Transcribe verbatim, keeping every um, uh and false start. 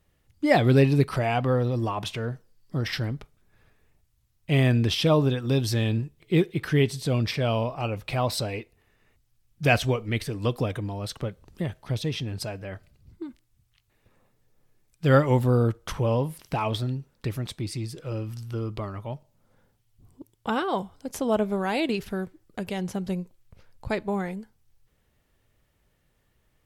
Yeah, related to the crab or the lobster or shrimp. And the shell that it lives in, it, it creates its own shell out of calcite. That's what makes it look like a mollusk, but yeah, crustacean inside there. Hmm. There are over twelve thousand different species of the barnacle. Wow, that's a lot of variety for, again, something quite boring.